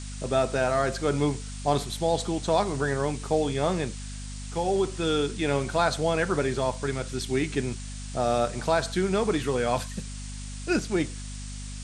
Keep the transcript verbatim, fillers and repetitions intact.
about that. All right, let's go ahead and move on to some small school talk. We're bringing our own Cole Young. And Cole, with the, you know, in class one, everybody's off pretty much this week. And uh, in class two, nobody's really off this week.